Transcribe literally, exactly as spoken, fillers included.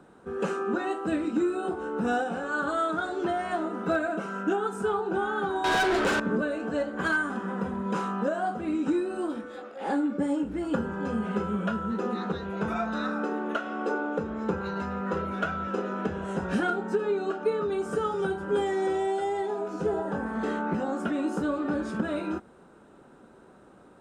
With you, I'll never lose someone the way that I love you, and baby. How do you give me so much pleasure, cause me so much pain?